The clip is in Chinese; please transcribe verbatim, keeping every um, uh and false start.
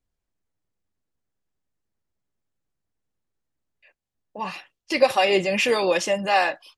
哇，这个行业已经是我现在